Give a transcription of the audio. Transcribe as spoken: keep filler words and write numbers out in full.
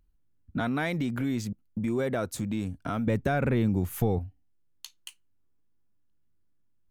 Na nine degrees be weather today and better rain go fall.